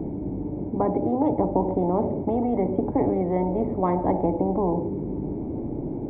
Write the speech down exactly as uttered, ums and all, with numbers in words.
But the image of volcanoes may be the secret reason these wines are getting gold.